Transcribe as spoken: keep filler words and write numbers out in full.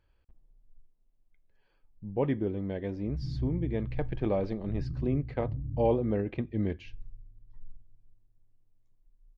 Bodybuilding magazines soon began capitalizing on his clean-cut, all-American image.